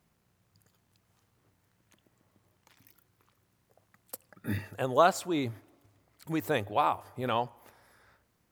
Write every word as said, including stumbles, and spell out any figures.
Unless we we think, wow, you know,